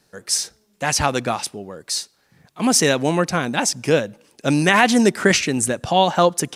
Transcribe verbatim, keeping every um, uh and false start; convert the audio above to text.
works. That's how the gospel works. I'm going to say that one more time. That's good. Imagine the Christians that Paul helped to